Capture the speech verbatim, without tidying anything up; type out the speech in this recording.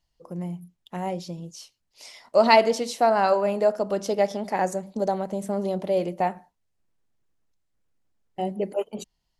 Né? Ai, gente. Ô, Rai, deixa eu te falar, o Wendel acabou de chegar aqui em casa. Vou dar uma atençãozinha pra ele, tá? É, depois a gente